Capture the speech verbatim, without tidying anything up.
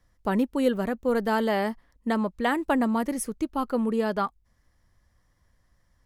பனிப்புயல் வரப்போறதால நம்ம பிளான் பண்ண மாதிரி சுத்தி பார்க்க முடியாதாம்.